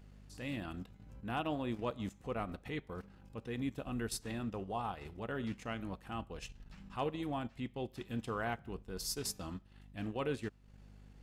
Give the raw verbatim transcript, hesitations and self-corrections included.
understand not only what you've put on the paper, but they need to understand the why. What are you trying to accomplish? How do you want people to interact with this system? And what is your